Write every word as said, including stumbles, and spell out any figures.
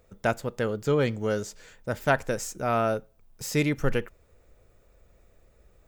that's what they were doing, was the fact that uh, C D Projekt